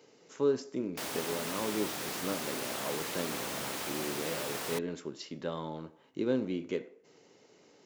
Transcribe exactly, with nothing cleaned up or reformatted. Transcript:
First thing is that uh, nowadays it's not like uh, our time uh, we, where our parents will sit down. Even we get